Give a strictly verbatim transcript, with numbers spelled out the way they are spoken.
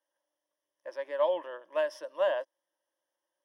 As I get older, less and less.